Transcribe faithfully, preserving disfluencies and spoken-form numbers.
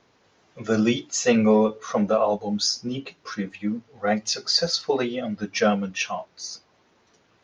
The lead single from the album's sneak preview ranked successfully on the German charts.